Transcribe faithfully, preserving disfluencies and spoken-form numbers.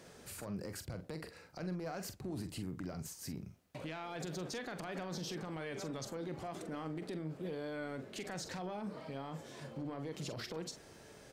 Von Expert Beck eine mehr als positive Bilanz ziehen. Ja, also so circa dreitausend Stück haben wir jetzt unter das voll gebracht, na, mit dem äh, Kickers-Cover, ja, wo man wirklich auch stolz